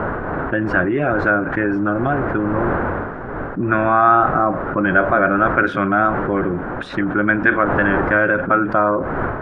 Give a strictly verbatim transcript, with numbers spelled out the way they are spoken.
Pensaría, o sea, que es normal que uno no va a poner a pagar a una persona por simplemente por tener que haber faltado